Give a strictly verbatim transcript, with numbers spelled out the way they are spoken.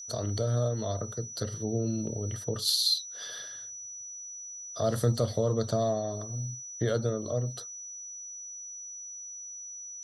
عندها معركة الروم والفرس. عارف انت الحوار بتاع في أدنى الأرض؟